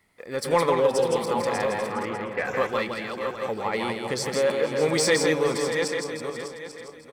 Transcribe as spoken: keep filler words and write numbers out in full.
That's one of the world's most to add three, but like Hawaii, because when we say Lilo and Stitch,